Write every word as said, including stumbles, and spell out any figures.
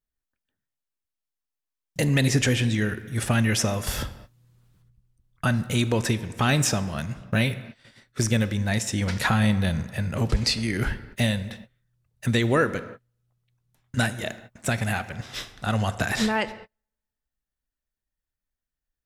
in many situations, you're, you find yourself unable to even find someone, right, who's going to be nice to you and kind and, and open to you. And, and they were, but not yet. It's not going to happen. I don't want that. Not